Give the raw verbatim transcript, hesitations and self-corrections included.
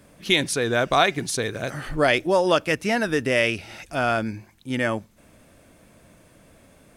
Can't say that, but I can say that. Right. Well, look, at the end of the day, um, you know,